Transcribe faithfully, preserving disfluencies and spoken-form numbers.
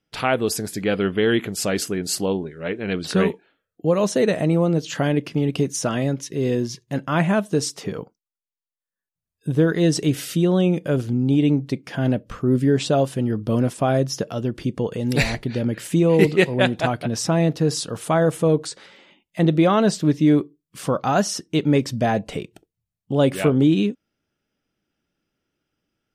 tie those things together very concisely and slowly, right? And it was so great. What I'll say to anyone that's trying to communicate science is, and I have this too, there is a feeling of needing to kind of prove yourself and your bona fides to other people in the academic field yeah. or when you're talking to scientists or fire folks. And to be honest with you, for us, it makes bad tape. Like yeah. for me,